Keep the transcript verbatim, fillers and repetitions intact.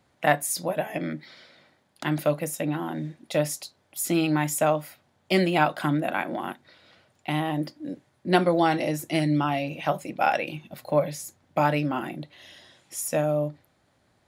That's what I'm I'm focusing on, just seeing myself in the outcome that I want. And number one is in my healthy body, of course, body, mind. So